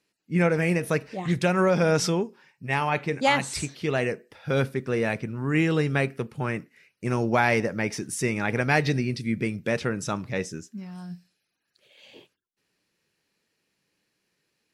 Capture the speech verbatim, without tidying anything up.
You know what I mean? It's like yeah. you've done a rehearsal. Now I can yes. articulate it perfectly. I can really make the point in a way that makes it sing. And I can imagine the interview being better in some cases. Yeah.